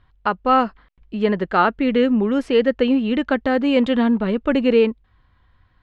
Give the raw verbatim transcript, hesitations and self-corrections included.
அப்பா, எனது காப்பீடு முழு சேதத்தையும் ஈடுகட்டாது என்று நான் பயப்படுகிறேன்.